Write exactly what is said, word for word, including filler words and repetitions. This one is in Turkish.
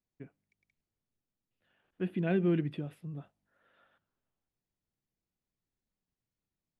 Ve final böyle bitiyor aslında.